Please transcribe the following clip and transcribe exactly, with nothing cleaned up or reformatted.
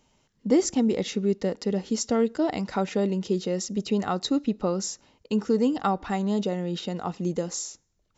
This can be attributed to the historical and cultural linkages between our two peoples, including our Pioneer Generation of leaders